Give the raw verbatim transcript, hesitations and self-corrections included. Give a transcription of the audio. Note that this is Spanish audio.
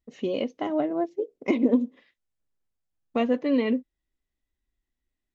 fiesta o algo así. Vas a tener